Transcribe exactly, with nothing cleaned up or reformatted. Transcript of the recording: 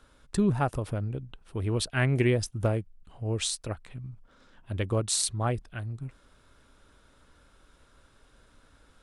too hath offended, for he was angry as thy horse struck him, and the gods smite anger.